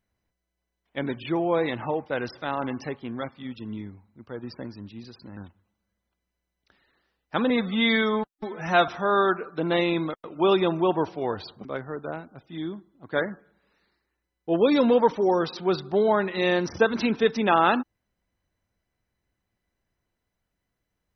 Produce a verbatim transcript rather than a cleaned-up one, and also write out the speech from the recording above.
and the joy and hope that is found in taking refuge in you. We pray these things in Jesus' name. How many of you have heard the name William Wilberforce? Have I heard that? A few? Okay. Well, William Wilberforce was born in seventeen fifty-nine.